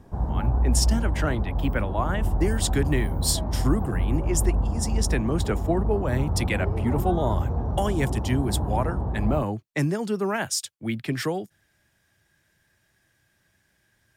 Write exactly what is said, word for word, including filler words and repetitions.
Instead of trying to keep it alive, there's good news. TruGreen is the easiest and most affordable way to get a beautiful lawn. All you have to do is water and mow, and they'll do the rest. Weed control,